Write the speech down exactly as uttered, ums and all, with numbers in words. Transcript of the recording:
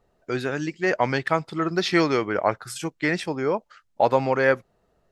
Özellikle Amerikan turlarında şey oluyor böyle. Arkası çok geniş oluyor. Adam oraya